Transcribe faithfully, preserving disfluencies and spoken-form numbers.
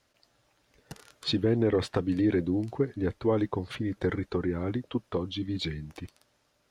Si vennero a stabilire dunque gli attuali confini territoriali tutt'oggi vigenti.